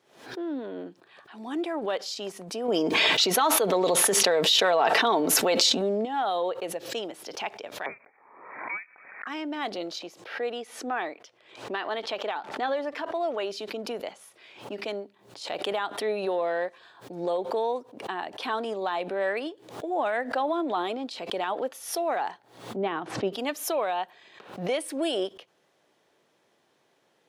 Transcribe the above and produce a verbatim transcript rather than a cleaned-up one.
Hmm, I wonder what she's doing. She's also the little sister of Sherlock Holmes, which you know is a famous detective, right? I imagine she's pretty smart. You might want to check it out. Now, there's a couple of ways you can do this. You can check it out through your local uh, county library, or go online and check it out with Sora. Now, speaking of Sora, this week,